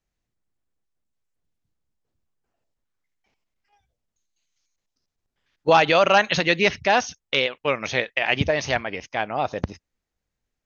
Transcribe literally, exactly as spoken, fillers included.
Buah, yo, run- o sea, yo diez K, eh, bueno, no sé, allí también se llama diez K, ¿no? Hacer diez.